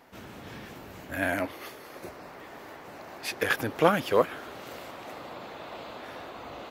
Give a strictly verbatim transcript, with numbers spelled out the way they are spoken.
Nou, is echt een plaatje hoor.